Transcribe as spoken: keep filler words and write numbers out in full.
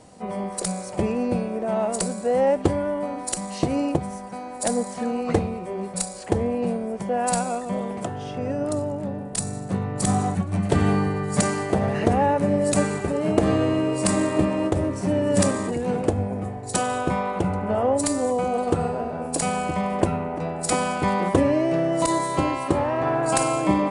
Speed of the bedroom sheets and the T V screen without you. I haven't a thing to do no more. This is how you